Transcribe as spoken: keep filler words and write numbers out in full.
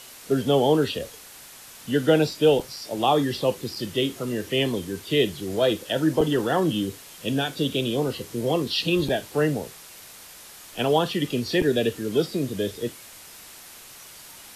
there's no ownership. You're going to still allow yourself to sedate from your family, your kids, your wife, everybody around you, and not take any ownership. We want to change that framework. And I want you to consider that if you're listening to this, it,